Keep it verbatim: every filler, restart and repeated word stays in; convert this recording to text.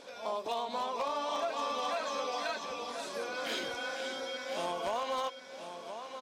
آقام آقام آقام آقام